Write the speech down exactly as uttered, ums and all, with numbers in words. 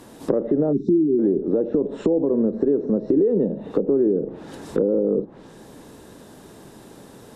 профинансировали за счет собранных средств населения, которые э,